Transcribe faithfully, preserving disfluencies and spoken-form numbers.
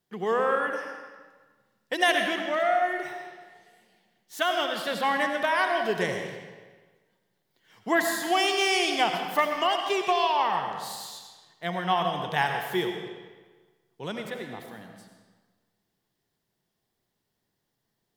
Good word? Isn't that a good word? Some of us just aren't in the battle today. We're swinging from monkey bars, and we're not on the battlefield. Well, let me tell you, my friends,